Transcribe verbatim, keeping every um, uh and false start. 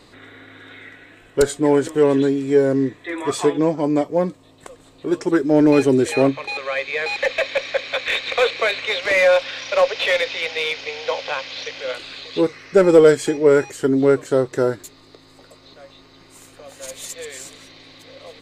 Less noise on the, um, the signal on that one. A little bit more noise on this one. Onto the radio. So I suppose it gives me uh, an opportunity in the evening not to have to sit with that. Well, nevertheless it works and works okay.